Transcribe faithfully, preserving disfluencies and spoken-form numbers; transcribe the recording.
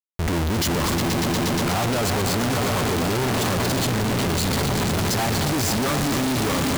هیچ وقت قبل از بازی تاکتیک تاکتیک ترکیب زیادی روی یاد